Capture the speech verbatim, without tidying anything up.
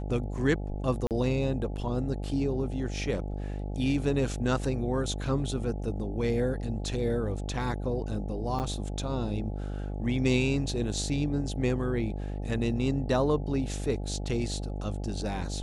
the grip of the land upon the keel of your ship, even if nothing worse comes of it than the wear and tear of tackle and the loss of time, remains in a seaman's memory and an indelibly fixed taste of disaster.